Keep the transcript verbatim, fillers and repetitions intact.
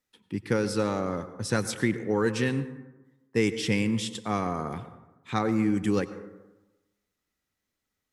because uh, Assassin's Creed Origin, they changed uh, how you do like